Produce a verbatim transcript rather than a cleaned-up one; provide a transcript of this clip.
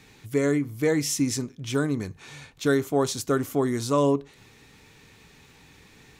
Very, very seasoned journeyman. Jerry Forrest is thirty-four years old.